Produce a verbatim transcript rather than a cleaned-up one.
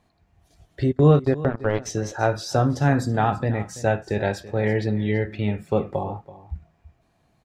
People of different races have sometimes not been accepted as players in European football.